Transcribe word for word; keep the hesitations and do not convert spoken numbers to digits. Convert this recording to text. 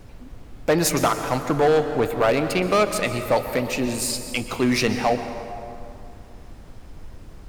Ben just was not comfortable with writing team books, and he felt Finch's inclusion helped